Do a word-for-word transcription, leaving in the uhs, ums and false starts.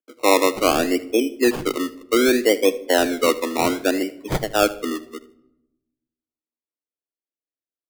forderte eine endlose und brüllende Hetze an der gemeinsamen Sicherheit.